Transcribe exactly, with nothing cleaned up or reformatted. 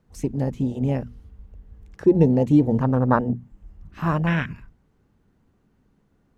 สิบนาทีเนี่ยคือหนึ่งนาทีผมทำประมาณห้าหน้า